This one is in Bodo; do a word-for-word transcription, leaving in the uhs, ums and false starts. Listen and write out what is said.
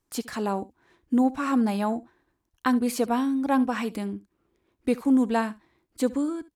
आथिखालाव न' फाहामनायाव आं बेसेबां रां बाहायदों, बेखौ नुब्ला जोबोद